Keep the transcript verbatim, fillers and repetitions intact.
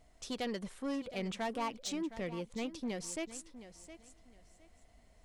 Teed under the Food and Drug Act, June thirtieth, nineteen oh six.